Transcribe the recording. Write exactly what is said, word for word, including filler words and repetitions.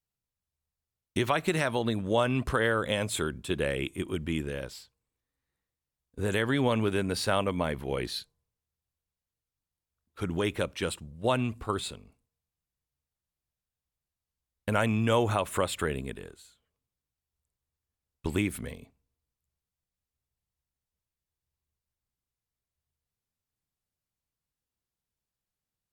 If I could have only one prayer answered today, it would be this: that everyone within the sound of my voice could wake up just one person. And I know how frustrating it is. Believe me.